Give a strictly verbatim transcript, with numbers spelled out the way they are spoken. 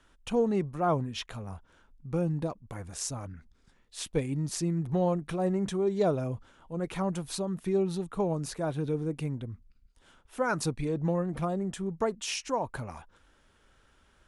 tawny brownish colour, burned up by the sun. Spain seemed more inclining to a yellow, on account of some fields of corn scattered over the kingdom. France appeared more inclining to a bright straw colour.